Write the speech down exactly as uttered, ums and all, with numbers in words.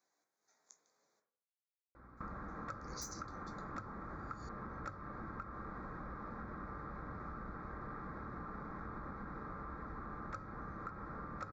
Проститутка.